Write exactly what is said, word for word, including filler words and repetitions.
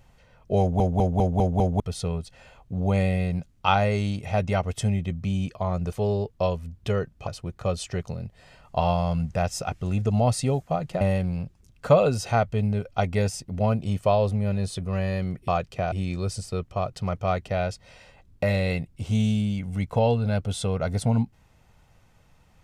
or whoa, whoa, whoa, whoa, whoa, whoa episodes when I had the opportunity to be on the Full of Dirt podcast with Cuz Strickland. Um, that's, I believe, the Mossy Oak podcast. And Cuz happened to, I guess, one, he follows me on Instagram, podcast. He listens to the pod, to my podcast, and he recalled an episode, I guess one of